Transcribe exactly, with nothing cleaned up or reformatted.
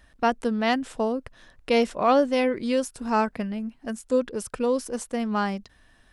But the menfolk gave all their ears to hearkening, and stood as close as they might.